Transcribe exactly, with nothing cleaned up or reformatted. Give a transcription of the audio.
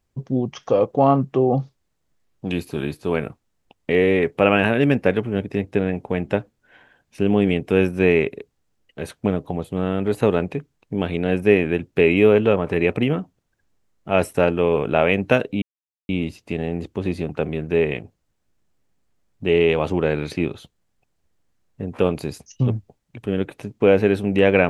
Putz, ¿cada cuánto? Listo, listo. Bueno, eh, para manejar el inventario, lo primero que tienen que tener en cuenta es el movimiento desde, es, bueno, como es un restaurante, imagina desde el pedido de la materia prima hasta lo, la venta y, y si tienen disposición también de, de basura, de residuos. Entonces, lo, Sí. lo primero que usted puede hacer es un diagrama